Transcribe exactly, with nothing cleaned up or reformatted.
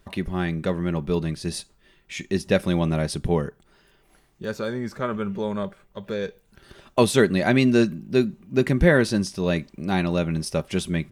occupying governmental buildings is is definitely one that I support. Yes, I think he's kind of been blown up a bit. Oh, certainly. I mean, the, the, the comparisons to like nine eleven and stuff just make